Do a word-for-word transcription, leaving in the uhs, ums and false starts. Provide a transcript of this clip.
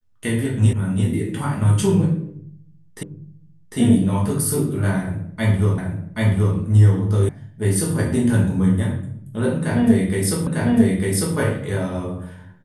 cái việc nghiện mà nghiện điện thoại nói chung ấy Ừ. thì nó thực sự là ảnh hưởng ảnh hưởng nhiều tới về sức khỏe tinh thần của mình nhé, lẫn cả về Ừ. cái sức cả về cái sức khỏe ờ,